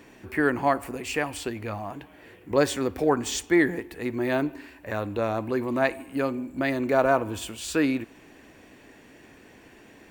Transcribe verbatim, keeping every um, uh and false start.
Pure in heart, for they shall see God. Blessed are the poor in spirit, amen. And uh, I believe when that young man got out of his seat,